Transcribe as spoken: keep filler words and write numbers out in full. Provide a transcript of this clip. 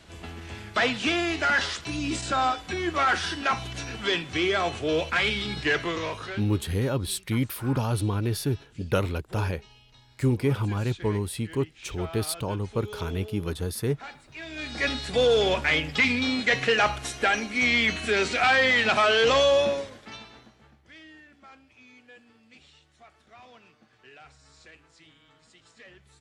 Weil jeder Spießer überschnappt, wenn wer wo eingebrochen। मुझे अब street food आजमाने से डर लगता है क्योंकि हमारे पड़ोसी को छोटे स्टॉलों पर खाने की वजह से irgendwo ein Ding geklappt, dann gibt es ein Hallo। Will man ihnen nicht vertrauen, lassen sie sich selbst